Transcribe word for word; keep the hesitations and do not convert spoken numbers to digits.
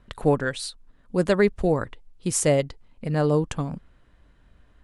quarters with a report, he said in a low tone.